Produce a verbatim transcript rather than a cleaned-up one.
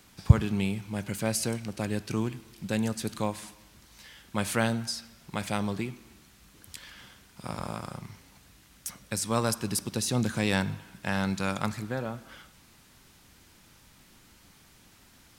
supported me, my professor, Natalia Trul, Daniel Tsvetkov, my friends, my family, uh, as well as the Disputación de Jaén and uh, Ángel Vera,